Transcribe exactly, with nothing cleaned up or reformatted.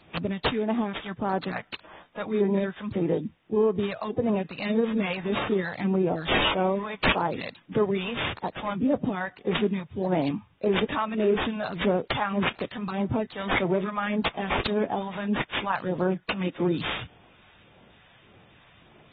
It's been a two and a half year project that we are near completed. We will be opening at the end of May this year, and we are so excited. The Reef at Columbia Park is the new pool name. It is a combination of the towns that combine Park Hills, so River Mines, Esther, Elvins, Flat River to make Reef.